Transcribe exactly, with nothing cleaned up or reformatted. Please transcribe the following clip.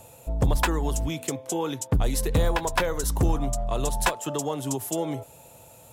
But my spirit was weak and poorly. I used to air when my parents called me. I lost touch with the ones who were for me.